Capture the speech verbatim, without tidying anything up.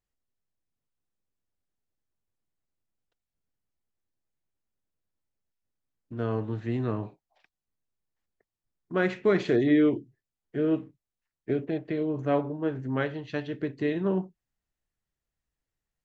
Não, não vi não. Mas, poxa, eu, eu, eu tentei usar algumas imagens do ChatGPT e não.